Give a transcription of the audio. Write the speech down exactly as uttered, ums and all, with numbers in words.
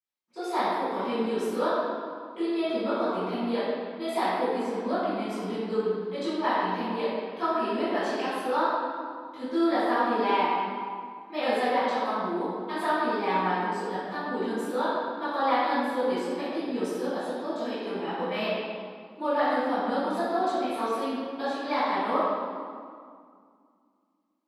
Giúp sản phụ có thêm nhiều sữa. Tuy nhiên thì mướp có tính thanh nhiệt, nên sản phụ khi dùng mướp thì nên dùng liêm gừng để trung hòa tính thanh nhiệt, thông khí huyết và trị tắc sữa. Thứ tư là rau thì là. Mẹ ở giai đoạn cho con bú, ăn rau thì là ngoài công dụng làm tăng mùi thơm sữa mà còn làm thân dương để giúp mẹ tích nhiều sữa và rất tốt cho hệ tiêu hóa của mẹ. Một loại thực phẩm nữa cũng rất tốt cho mẹ sau sinh, đó chính là cà rốt.